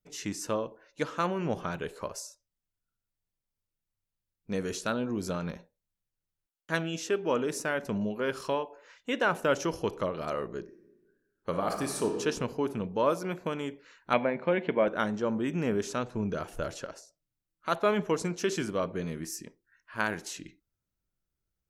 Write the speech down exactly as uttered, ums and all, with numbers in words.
چیزها یا همون محرک هاست. نوشتن روزانه. همیشه بالای سرت موقع خواب یه دفترچه خودکار قرار بدید و وقتی صبح چشم خودتون رو باز میکنید اولین کاری که باید انجام بدید نوشتن تو اون دفترچه است. حتما میپرسید چه چیزی باید بنویسیم؟ هر چی.